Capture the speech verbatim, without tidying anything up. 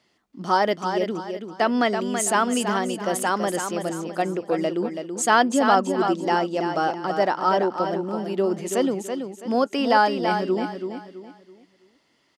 ಭಾರತೀಯರು ತಮ್ಮಲ್ಲಿ ಸಾಂವಿಧಾನಿಕ ಸಾಮರಸ್ಯವನ್ನು ಕಂಡುಕೊಳ್ಳಲು ಸಾಧ್ಯವಾಗುವುದಿಲ್ಲ ಎಂಬ ಅದರ ಆರೋಪವನ್ನು ವಿರೋಧಿಸಲು ಮೋತಿಲಾಲ್ ನೆಹರು